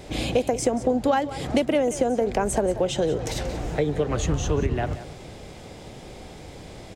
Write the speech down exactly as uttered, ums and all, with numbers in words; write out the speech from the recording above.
esta acción puntual de prevención del cáncer de cuello de útero. ¿Hay información sobre la